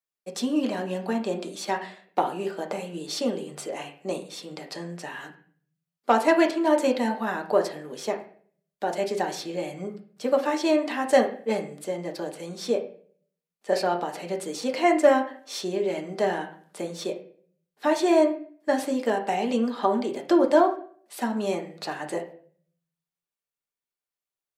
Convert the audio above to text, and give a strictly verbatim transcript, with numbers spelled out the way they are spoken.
金玉良缘观点底下，宝玉和黛玉性灵之爱，内心的挣扎。宝钗会听到这段话，过程如下：宝钗去找袭人，结果发现他正认真的做针线。这时候宝钗就仔细看着袭人的针线，发现那是一个白绫红底的肚兜，上面扎着